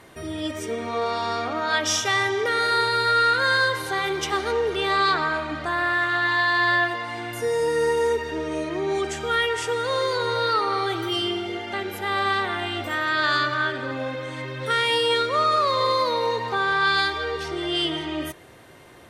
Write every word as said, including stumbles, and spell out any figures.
一座山那翻成两半，自古传说一半在大陆，还有半瓶。